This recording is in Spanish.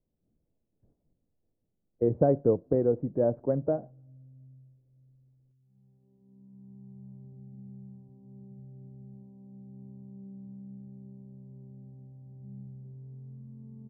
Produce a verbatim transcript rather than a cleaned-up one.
Exacto, pero si te das cuenta,